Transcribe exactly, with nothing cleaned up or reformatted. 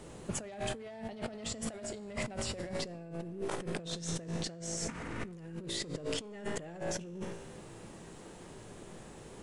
co ja czuję, a niekoniecznie stawiać innych nad siebie. Chciałabym wykorzystać czas na pójście do kina, teatru,